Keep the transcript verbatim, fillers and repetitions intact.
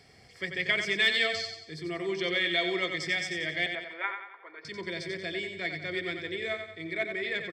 Festejar cien años es un orgullo ver el laburo que se hace acá en la ciudad. Cuando decimos que la ciudad está linda, que está bien mantenida, en gran medida es